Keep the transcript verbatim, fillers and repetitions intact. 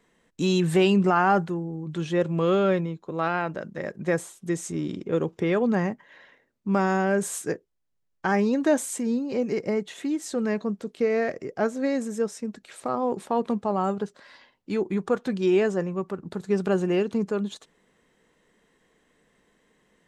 e vem lá do, do germânico, lá da- de- des- desse europeu, né? Mas eh, ainda assim ele, é difícil, né? Quando tu quer, às vezes eu sinto que fal- faltam palavras. E o, e o português, a língua por- o português brasileiro tem em torno de